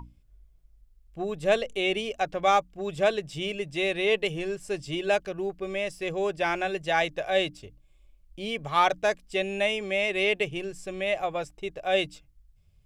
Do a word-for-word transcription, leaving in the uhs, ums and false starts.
पुझल एरी अथवा पुझल झील जे रेड हिल्स झीलक रूपमे सेहो जानल जाइत अछि, ई भारतक चेन्नइमे रेड हिल्समे अवस्थित अछि।